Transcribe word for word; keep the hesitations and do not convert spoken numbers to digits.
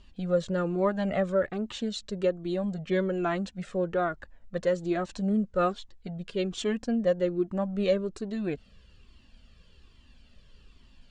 He was now more than ever anxious to get beyond the German lines before dark, but as the afternoon passed, it became certain that they would not be able to do it.